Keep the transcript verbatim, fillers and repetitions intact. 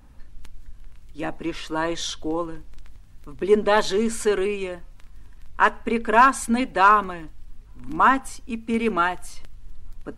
Я пришла из школы в блиндажи сырые, от прекрасной дамы в мать и перемать, под